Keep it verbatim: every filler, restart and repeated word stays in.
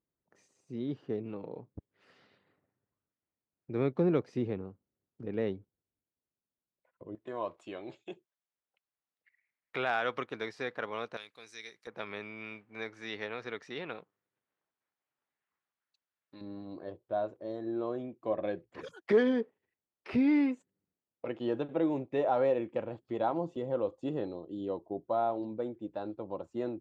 Oxígeno. No voy con el oxígeno, de ley. Última opción. Claro, porque el dióxido de carbono también consigue que también tiene oxígeno, es el oxígeno. Mm, estás en lo incorrecto. ¿Qué? ¿Qué? Porque yo te pregunté, a ver, el que respiramos si es el oxígeno y ocupa un veintitanto por ciento.